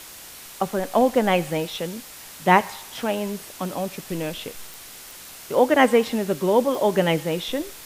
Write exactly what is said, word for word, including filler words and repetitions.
of an organization that trains on entrepreneurship. The organization is a global organization